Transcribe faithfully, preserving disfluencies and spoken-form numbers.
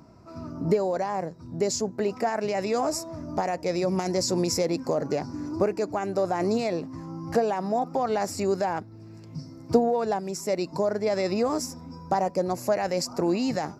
de orar, de suplicarle a Dios para que Dios mande su misericordia. Porque cuando Daniel clamó por la ciudad, tuvo la misericordia de Dios para que no fuera destruida